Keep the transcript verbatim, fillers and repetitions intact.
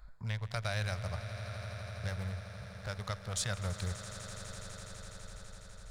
niin kuin tätä edeltävä levy, niin täytyy katsoa, jos sieltä löytyy